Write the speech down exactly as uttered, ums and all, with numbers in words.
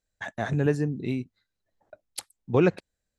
احنا لازم ايه، بقول لك